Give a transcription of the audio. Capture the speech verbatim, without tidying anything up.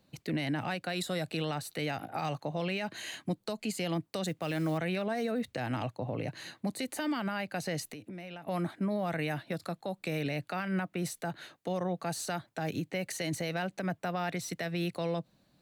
kehittyneenä aika isojakin lasteja alkoholia, mutta toki siellä on tosi paljon nuoria, joilla ei ole yhtään alkoholia. Mutta sitten samanaikaisesti meillä on nuoria, jotka kokeilee kannabista porukassa tai itekseen. Se ei välttämättä vaadi sitä viikonloppua